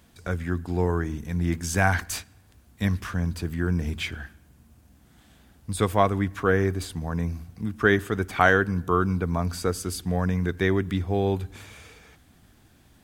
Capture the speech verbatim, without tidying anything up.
of your glory in the exact imprint of your nature. And so, Father, we pray this morning, we pray for the tired and burdened amongst us this morning, that they would behold